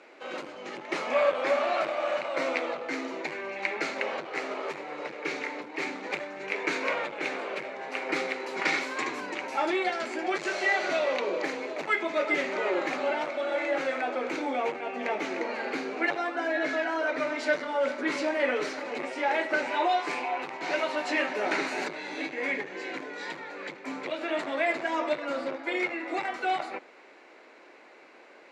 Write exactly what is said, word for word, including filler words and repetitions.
Había hace mucho tiempo, muy poco tiempo, por la vida de una tortuga o una tirápida. Una banda del otro lado de la cordillera llamada Los Prisioneros. Decía, esta es la voz de los ochenta. Increíble. Voz de los noventa, voz de los dos mil, ¿cuántos?